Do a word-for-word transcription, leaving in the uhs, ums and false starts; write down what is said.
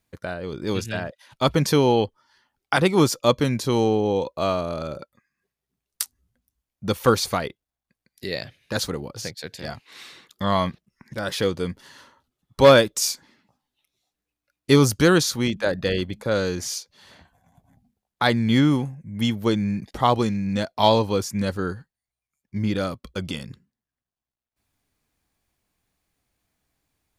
like that. It was it was mm-hmm. that up until I think it was up until uh the first fight. Yeah, that's what it was. I think so too. Yeah, um, that I showed them, but it was bittersweet that day because I knew we wouldn't probably ne- all of us never meet up again.